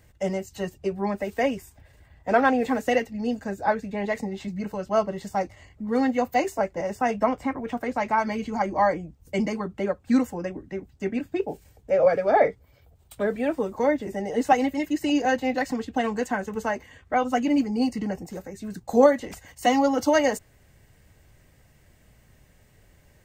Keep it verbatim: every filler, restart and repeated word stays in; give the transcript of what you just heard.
And it's just, it ruined their face. And I'm not even trying to say that to be mean, because obviously Janet Jackson, she's beautiful as well, but it's just like, you ruined your face like that. It's like, don't tamper with your face. Like, God made you how you are, and they were they were beautiful. They were they they're beautiful people. They were they were. They're beautiful, gorgeous. And it's like, and if, and if you see uh, Janet Jackson when she played on Good Times, it was like, bro, it was like, you didn't even need to do nothing to your face. You was gorgeous. Same with LaToya.